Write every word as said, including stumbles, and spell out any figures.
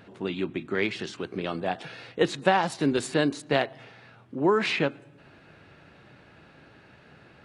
Hopefully you'll be gracious with me on that. It's vast in the sense that worship